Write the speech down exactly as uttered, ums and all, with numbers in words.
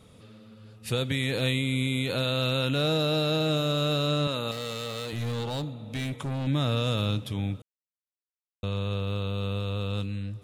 فبأي آلاء ربكما تكذبان